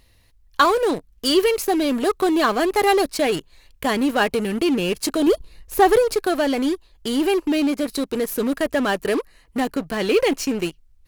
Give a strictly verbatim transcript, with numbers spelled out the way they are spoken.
అవును, ఈవెంట్ సమయంలో కొన్ని అవాంతరాలొచ్చాయి, కానీ వాటి నుండి నేర్చుకుని, సవరించుకోవాలని ఈవెంట్ మేనేజర్ చూపిన సుముఖత మాత్రం నాకు భలే నచ్చింది.